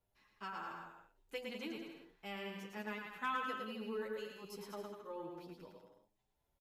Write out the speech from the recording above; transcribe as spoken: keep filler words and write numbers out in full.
uh, thing to do. And, and I'm proud that we were able to help grow people.